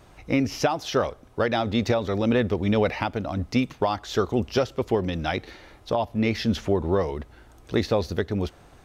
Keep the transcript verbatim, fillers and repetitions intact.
In South Charlotte, right now details are limited, but we know what happened on Deep Rock Circle just before midnight. It's off Nations Ford Road. Police tell us the victim was